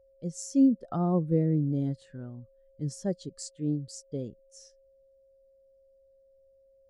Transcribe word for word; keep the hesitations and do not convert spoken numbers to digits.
It seemed all very natural in such extreme states.